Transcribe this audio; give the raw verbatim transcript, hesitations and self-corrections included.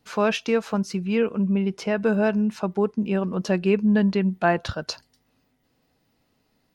Vorsteher von Zivil- und Militärbehörden verboten ihren Untergebenen den Beitritt.